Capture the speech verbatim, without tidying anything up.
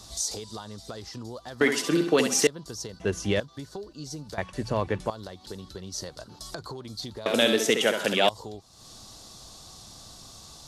Headline inflation will average three point seven percent this year before easing back to target by late twenty twenty-seven, according to Governor Lesetja Kganyago.